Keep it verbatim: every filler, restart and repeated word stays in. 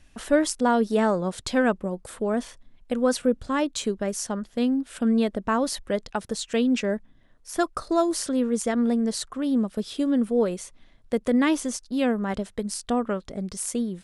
A first loud yell of terror broke forth. It was replied to by something from near the bowsprit of the stranger, so closely resembling the scream of a human voice that the nicest ear might have been startled and deceived.